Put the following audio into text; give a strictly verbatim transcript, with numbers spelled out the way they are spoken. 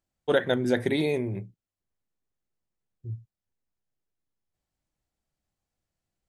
احنا مذاكرين.